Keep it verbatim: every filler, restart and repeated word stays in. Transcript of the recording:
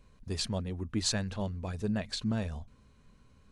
This money would be sent on by the next mail.